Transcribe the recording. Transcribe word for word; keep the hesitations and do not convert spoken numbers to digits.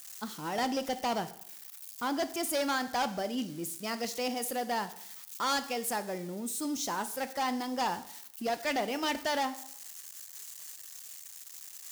ಹಾಳಾಗ್ಲಿಕ್ಕತ್ತಾವ. ಅಗತ್ಯ ಸೇವಾ ಅಂತ ಬರೀ ಲಿಸ್ನ್ಯಾಗಷ್ಟೇ ಹೆಸರದ. ಆ ಕೆಲ್ಸಗಳ್ನು ಸುಮ್ ಶಾಸ್ತ್ರಕ್ಕ ಅನ್ನಂಗ ಯಕಡರೆ ಮಾಡ್ತಾರ.